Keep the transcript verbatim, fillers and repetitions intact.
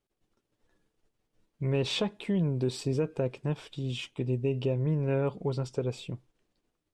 Mais chacune de ces attaques n'inflige que des dégâts mineurs aux installations.